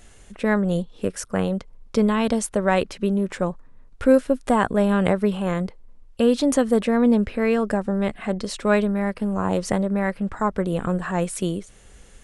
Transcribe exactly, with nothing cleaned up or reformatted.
Germany, he exclaimed, denied us the right to be neutral. Proof of that lay on every hand. Agents of the German imperial government had destroyed American lives and American property on the high seas.